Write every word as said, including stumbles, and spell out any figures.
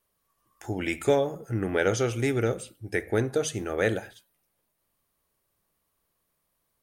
Publicó numerosos libros de cuentos y novelas.